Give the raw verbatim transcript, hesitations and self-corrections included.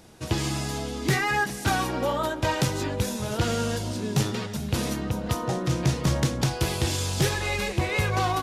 Yeah, someone that you can run to. You need a hero.